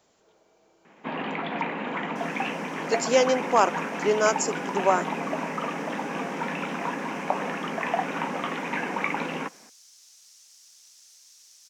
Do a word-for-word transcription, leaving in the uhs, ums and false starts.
Татьянин парк, тринадцать два.